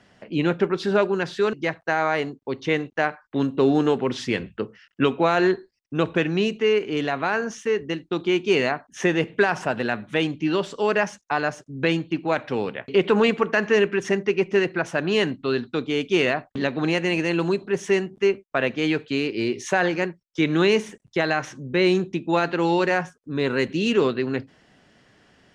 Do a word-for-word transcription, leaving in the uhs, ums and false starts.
Y nuestro proceso de vacunación ya estaba en ochenta punto uno por ciento, lo cual nos permite el avance del toque de queda, se desplaza de las veintidós horas a las veinticuatro horas. Esto es muy importante tener presente, que este desplazamiento del toque de queda, la comunidad tiene que tenerlo muy presente para aquellos que eh, salgan, que no es que a las veinticuatro horas me retiro de un